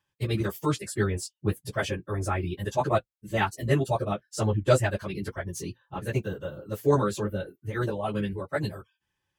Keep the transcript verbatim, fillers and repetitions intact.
it may be their first experience with depression or anxiety, and to talk about that. And then we'll talk about someone who does have that coming into pregnancy. Uh, because I think the, the the former is sort of the, the area that a lot of women who are pregnant are